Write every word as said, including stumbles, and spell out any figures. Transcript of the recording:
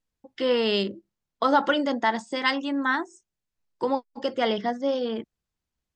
que, o sea, por intentar ser alguien más, como que te alejas de,